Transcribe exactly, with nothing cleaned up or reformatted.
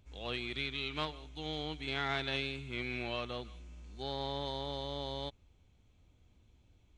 غير المغضوب عليهم ولا الضالين.